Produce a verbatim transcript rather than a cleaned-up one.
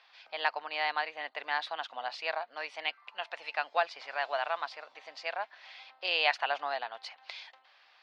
en la Comunidad de Madrid en determinadas zonas como la Sierra, no dicen, no especifican cuál, si Sierra de Guadarrama, sierra, dicen Sierra, eh, hasta las nueve de la noche.